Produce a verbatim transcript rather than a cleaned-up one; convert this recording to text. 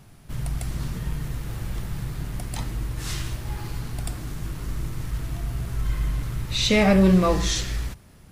الشاعر والموج.